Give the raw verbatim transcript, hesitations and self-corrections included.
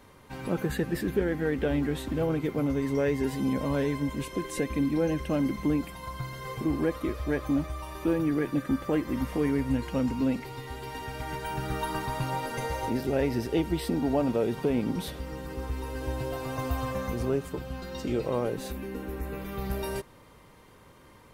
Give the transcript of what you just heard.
Like I said, this is very, very dangerous. You don't want to get one of these lasers in your eye even for a split second. You won't have time to blink. It'll wreck your retina, burn your retina completely before you even have time to blink. These lasers, every single one of those beams is lethal to your eyes.